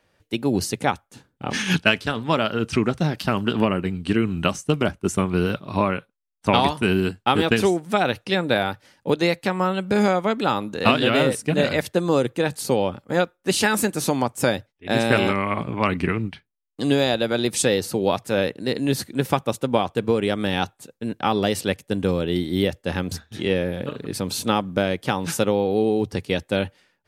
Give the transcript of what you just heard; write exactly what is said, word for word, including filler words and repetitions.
Det är gosekatt. Ja. Det här kan vara, jag tror att det här kan vara den grundaste berättelsen vi har tagit ja. i. Ja, men jag tror verkligen det. Och det kan man behöva ibland. Ja, jag det, älskar det. det. Efter mörkret så. Men jag, det känns inte som att säga. Det är eh, att vara grund. Nu är det väl i och för sig så att nu, nu fattas det bara att det börjar med att alla i släkten dör i, i jättehemsk eh, liksom snabb cancer och, och otäckheter.